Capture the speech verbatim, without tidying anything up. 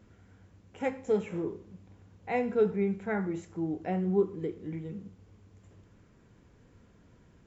Cactus Road Anchor Green Primary School and Woodleigh Link